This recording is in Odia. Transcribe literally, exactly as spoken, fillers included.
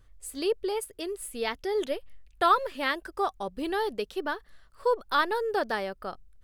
'ସ୍ଲିପଲେସ୍ ଇନ୍ ସିଆଟଲ୍'ରେ ଟମ୍ ହ୍ୟାଙ୍କ୍‌ଙ୍କ ଅଭିନୟ ଦେଖିବା ଖୁବ୍ ଆନନ୍ଦଦାୟକ।